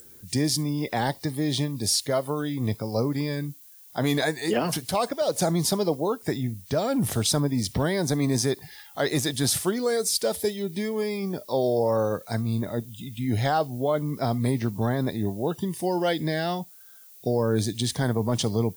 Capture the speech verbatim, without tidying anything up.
Disney, Activision, Discovery, Nickelodeon. I mean, yeah. it, talk about, I mean, some of the work that you've done for some of these brands. I mean, is it, is it just freelance stuff that you're doing? Or, I mean, are, do you have one uh, major brand that you're working for right now? Or is it just kind of a bunch of little